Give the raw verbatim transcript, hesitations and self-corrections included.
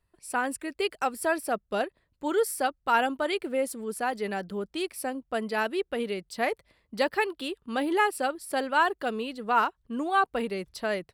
सांस्कृतिक अवसरसब पर पुरुषसब पारम्परिक वेशभूषा जेना धोतीक सङ्ग पंजाबी पहिरैत छथि जखन कि महिलासब सलवार कमीज वा नूआ पहिरैत छथि।